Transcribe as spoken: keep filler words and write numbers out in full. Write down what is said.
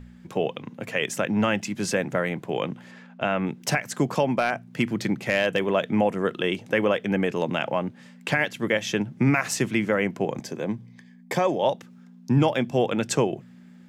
important. Okay, it's like ninety percent very important. Um, tactical combat, people didn't care. They were like moderately. They were like in the middle on that one. Character progression, massively very important to them. Co-op, not important at all.